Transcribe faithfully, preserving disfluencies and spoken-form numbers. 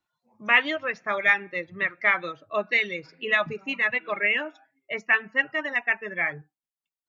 Varios restaurantes, mercados, hoteles y la oficina de correos están cerca de la catedral.